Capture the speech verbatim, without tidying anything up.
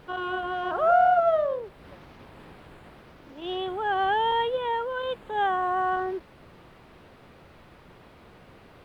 你我也会等。